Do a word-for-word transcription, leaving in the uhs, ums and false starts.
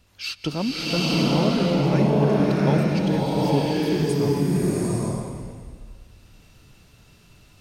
Stramm stand die Horde in Reihe und Glied aufgestellt vor dem Königshaus.